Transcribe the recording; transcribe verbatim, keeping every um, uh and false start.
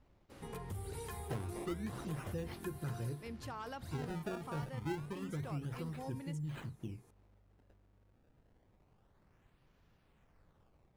Celui-ci tâche de paraître మేము చాలా father tea stall and home minister